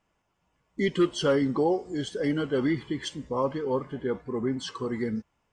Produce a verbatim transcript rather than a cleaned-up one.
Ituzaingó ist einer der wichtigsten Badeorte der Provinz Coriente.